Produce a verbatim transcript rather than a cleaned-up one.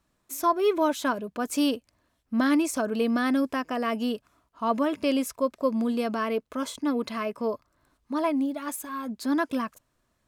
सबै वर्षहरूपछि, मानिसहरूले मानवताका लागि हबल टेलिस्कोपको मूल्यबारे प्रश्न उठाएको मलाई निराशाजनक लाग्छ।